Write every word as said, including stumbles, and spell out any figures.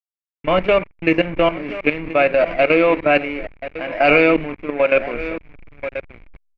Much of Pleasanton is drained by the Arroyo Valley and Arroyo Mucho watercourses.